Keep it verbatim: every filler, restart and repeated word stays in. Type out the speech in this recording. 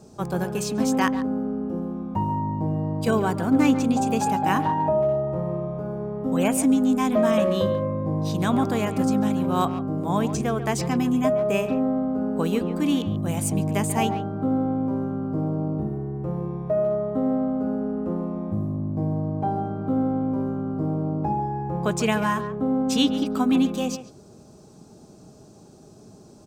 お届けしました。今日はどんな一日でしたか？お休みになる前に火の元や戸締まりをもう一度お確かめになってごゆっくりお休みください。こちらは地域コミュニケーション